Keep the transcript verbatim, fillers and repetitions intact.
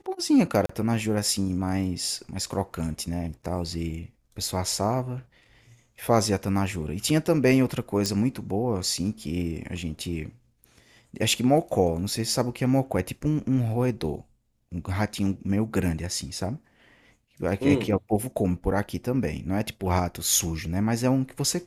bonzinha, cara. Tanajura assim, mais, mais crocante, né? E tal, e a pessoa assava e fazia a tanajura. E tinha também outra coisa muito boa, assim, que a gente. Acho que mocó, não sei se sabe o que é mocó. É tipo um, um roedor. Um ratinho meio grande, assim, sabe? É que, é que Hum, o povo come por aqui também. Não é tipo rato sujo, né? Mas é um que você